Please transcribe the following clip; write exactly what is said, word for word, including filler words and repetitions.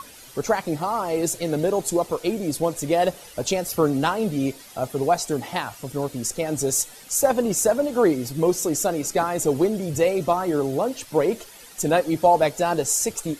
We're tracking highs in the middle to upper eighties once again. A chance for ninety uh, for the western half of northeast Kansas. seventy-seven degrees, mostly sunny skies, a windy day by your lunch break. Tonight we fall back down to sixty-eight.